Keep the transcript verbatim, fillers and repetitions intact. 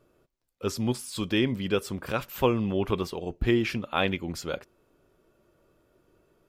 Es muss zudem wieder zum kraftvollen Motor des europäischen Einigungswerks.